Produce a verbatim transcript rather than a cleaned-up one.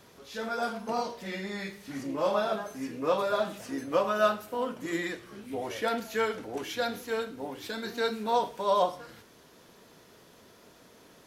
Shamadan porté, Momadan, Momadan, Momadan, faut le dire. Mon cher monsieur, mon cher monsieur, mon cher monsieur ne mord pas.